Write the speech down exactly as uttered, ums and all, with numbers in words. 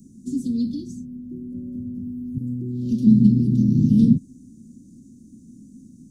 Please read this. I can only read the eyes.